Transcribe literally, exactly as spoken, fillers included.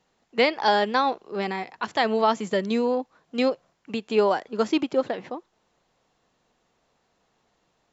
Then uh now when I after I move house is the new new B_T_O what you got see B_T_O flat before